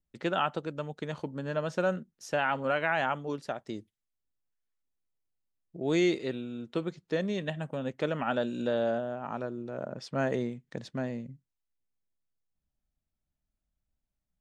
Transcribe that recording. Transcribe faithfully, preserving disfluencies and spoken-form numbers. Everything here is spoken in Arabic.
كده اعتقد ده ممكن ياخد مننا مثلا ساعة مراجعة، يا عم قول ساعتين. والتوبيك التاني ان احنا كنا نتكلم على ال على ال اسمها ايه، كان اسمها ايه؟